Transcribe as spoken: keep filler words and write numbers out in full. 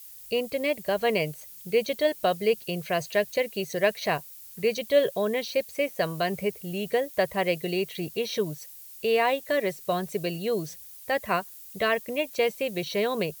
internet governance, digital public infrastructure की सुरक्षा, digital ownership से संबंधित लीगल तथा रेगुलेटरी इशूज़, ए आई का रिस्पॉन्सिबल यूज़ तथा डार्कनेट जैसे विषयों में